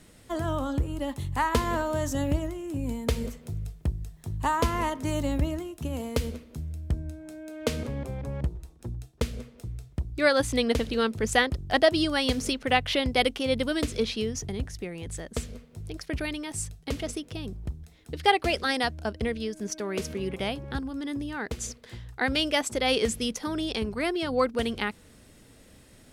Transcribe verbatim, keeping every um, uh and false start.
Hello, leader, I wasn't really in it. I didn't really get it. You're listening to fifty-one percent, a W A M C production dedicated to women's issues and experiences. Thanks for joining us. I'm Jessie King. We've got a great lineup of interviews and stories for you today on women in the arts. Our main guest today is the Tony and Grammy Award-winning actor